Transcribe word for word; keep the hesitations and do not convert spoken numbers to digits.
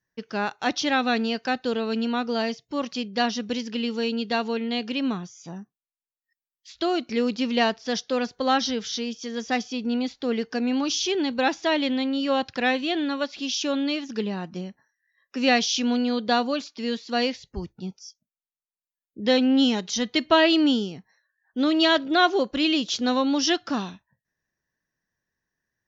очарование которого не могла испортить даже брезгливая недовольная гримаса. Стоит ли удивляться, что расположившиеся за соседними столиками мужчины бросали на нее откровенно восхищенные взгляды к вящему неудовольствию своих спутниц? «Да нет же, ты пойми, ну ни одного приличного мужика!»